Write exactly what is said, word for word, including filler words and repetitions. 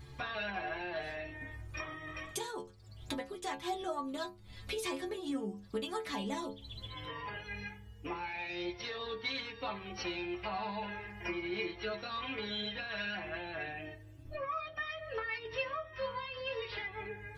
เจ้าทำไมพูดจาแท้ลมเนอะพี่ชายเขาไม่อยู่วันนี้งดขายเหล้า买酒的风情好，你就更迷人。